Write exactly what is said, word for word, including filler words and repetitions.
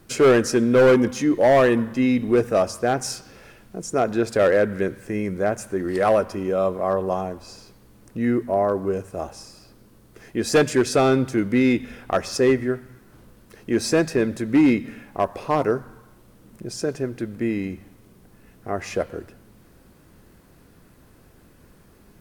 assurance in knowing that you are indeed with us. That's, that's not just our Advent theme, that's the reality of our lives. You are with us. You sent your Son to be our Savior. You sent him to be our potter. You sent him to be our shepherd.